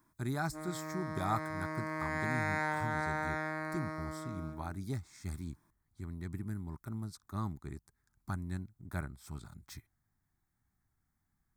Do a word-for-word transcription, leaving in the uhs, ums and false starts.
ریاستس چھُ بیٛاکھ نقد آمدنی ہُنٛد اہم ذٔریعہٕ تِم پۄنٛسہٕ یِم واریاہ شہری یِم نیبرِمٮ۪ن مُلکن منٛز کٲم کٔرِتھ پننٮ۪ن گرن سوزان چھِ۔